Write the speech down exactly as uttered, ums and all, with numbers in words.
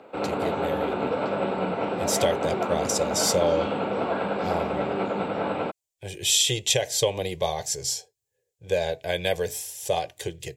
to get married and start that process. So um, she checked so many boxes that I never thought could get